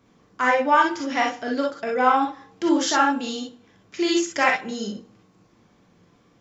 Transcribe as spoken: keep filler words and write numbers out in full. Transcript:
I want to have a look around Dushanbe. Please guide me.